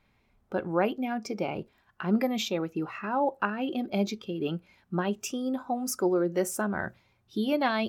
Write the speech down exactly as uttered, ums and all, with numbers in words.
But right now today, I'm going to share with you how I am educating my teen homeschooler this summer. He and I